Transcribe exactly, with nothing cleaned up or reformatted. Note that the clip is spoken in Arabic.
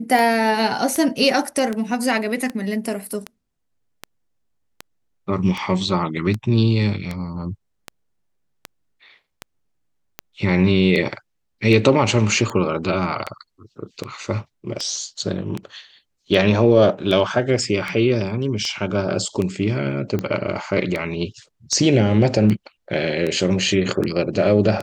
انت اصلا ايه اكتر محافظة عجبتك من اللي انت رحته؟ أكتر محافظة عجبتني آه، يعني هي طبعا شرم الشيخ والغردقة تحفة. بس آم، يعني هو لو حاجة سياحية، يعني مش حاجة أسكن فيها، تبقى حاجة يعني سينا عامة. آه، شرم الشيخ والغردقة ودهب.